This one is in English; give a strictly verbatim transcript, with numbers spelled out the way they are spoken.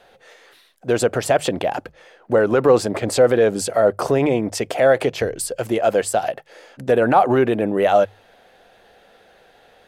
There's a perception gap where liberals and conservatives are clinging to caricatures of the other side that are not rooted in reality.